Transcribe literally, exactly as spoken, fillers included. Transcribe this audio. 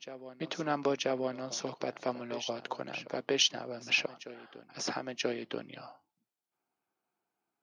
میتونم با جوانان صحبت و ملاقات کنم و بشنومشان از همه جای دنیا.